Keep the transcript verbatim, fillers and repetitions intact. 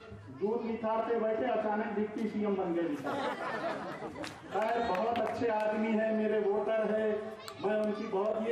दूध निखारते बैठे अचानक डिप्टी सीएम बन गए। खैर बहुत अच्छे आदमी है, मेरे वोटर है, मैं उनकी बहुत